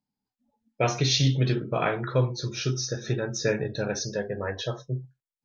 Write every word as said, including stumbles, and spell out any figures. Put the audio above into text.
Was geschieht mit dem Übereinkommen zum Schutz der finanziellen Interessen der Gemeinschaften?